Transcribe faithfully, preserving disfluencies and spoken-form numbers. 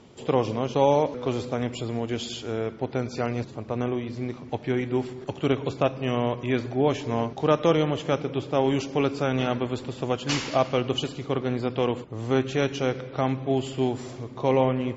Ostrożność o korzystanie przez młodzież potencjalnie z fentanylu i z innych opioidów, o których ostatnio jest głośno. Kuratorium oświaty dostało już polecenie, aby wystosować list apel do wszystkich organizatorów wycieczek, kampusów, kolonii.